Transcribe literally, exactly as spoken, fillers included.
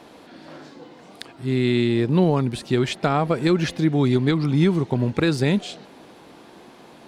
E no ônibus que eu estava, eu distribuí o meu livro como um presente.